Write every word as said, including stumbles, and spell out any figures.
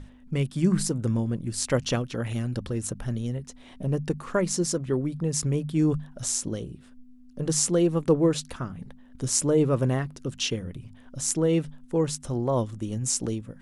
Make use of the moment you stretch out your hand to place a penny in it, and at the crisis of your weakness make you a slave, and a slave of the worst kind, the slave of an act of charity, a slave forced to love the enslaver.